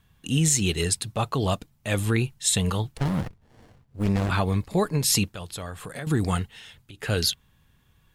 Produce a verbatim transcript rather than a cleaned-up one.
easy it is to buckle up every single time. We know how important seatbelts are for everyone because